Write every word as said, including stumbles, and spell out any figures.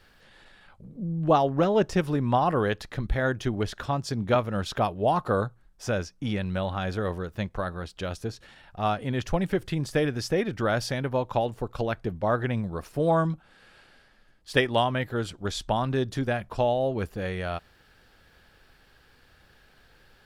While relatively moderate compared to Wisconsin Governor Scott Walker, says Ian Millhiser over at Think Progress Justice. Uh, in his twenty fifteen State of the State address, Sandoval called for collective bargaining reform. State lawmakers responded to that call with a... Uh,